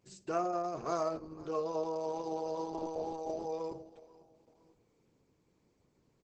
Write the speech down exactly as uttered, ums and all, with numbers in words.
stand up.